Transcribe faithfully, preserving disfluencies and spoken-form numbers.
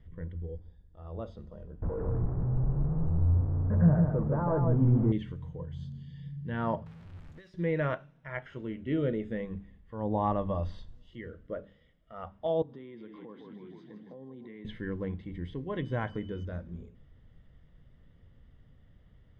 printable uh, lesson plan report. So valid meeting days for course. Now, this may not actually do anything for a lot of us here, but uh, all days a course meets and only days for your linked teacher. So what exactly does that mean?